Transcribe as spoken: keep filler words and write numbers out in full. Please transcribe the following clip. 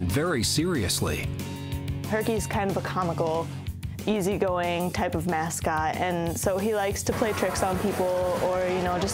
very seriously. Herky's kind of a comical, easygoing type of mascot, and so he likes to play tricks on people or, you know, just